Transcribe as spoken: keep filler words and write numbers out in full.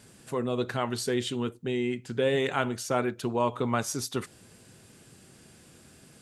for another conversation with me. Today, I'm excited to welcome my sister